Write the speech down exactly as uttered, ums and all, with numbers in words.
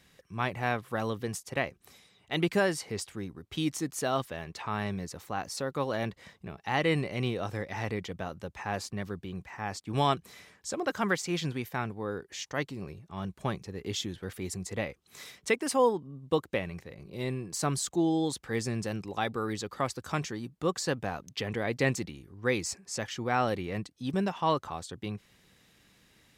might have relevance today. And because history repeats itself and time is a flat circle, and, you know, add in any other adage about the past never being past you want, some of the conversations we found were strikingly on point to the issues we're facing today. Take this whole book banning thing. In some schools, prisons, and libraries across the country, books about gender identity, race, sexuality, and even the Holocaust are being